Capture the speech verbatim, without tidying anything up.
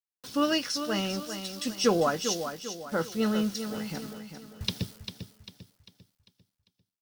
fully explains to George her feelings for him.